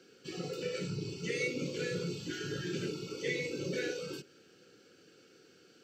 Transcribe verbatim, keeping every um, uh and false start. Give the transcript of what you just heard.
Jingle bell time, jingle bell.